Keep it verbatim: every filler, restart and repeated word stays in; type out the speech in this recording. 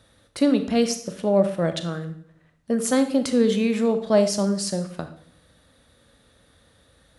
Toomey paced the floor for a time, then sank into his usual place on the sofa.